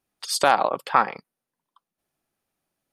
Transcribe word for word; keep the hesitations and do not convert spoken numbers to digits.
style of tying.